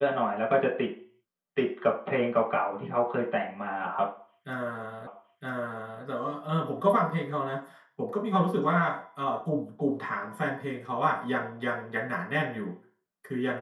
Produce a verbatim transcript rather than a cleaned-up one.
เยอะหน่อยแล้วก็จะติดติดกับเพลงเก่าๆที่เขาเคยแต่งมาครับอ่าอ่าแต่ว่าเออผมก็ฟังเพลงเขานะผมก็มีความรู้สึกว่าเออกลุ่มกลุ่มฐานแฟนเพลงเขาอะยังยังยังหนาแน่นอยู่คือยัง